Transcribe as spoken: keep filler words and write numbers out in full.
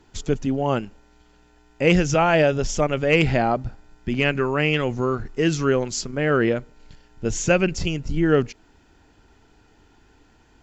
fifty-one. Ahaziah the son of Ahab began to reign over Israel and Samaria the seventeenth year of